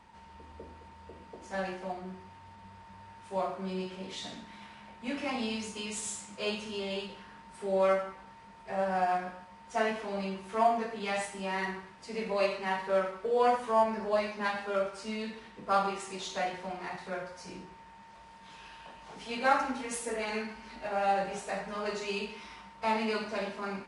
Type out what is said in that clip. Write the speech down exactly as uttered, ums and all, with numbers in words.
telephone for communication. You can use this A T A for uh, telephoning from the P S T N to the VoIP network, or from the VoIP network to the public switch telephone network too. If you got interested in uh, this technology, analog telephone